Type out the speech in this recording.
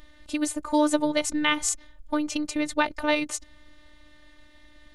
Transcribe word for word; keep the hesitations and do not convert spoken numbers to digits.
He was the cause of all this mess, pointing to his wet clothes.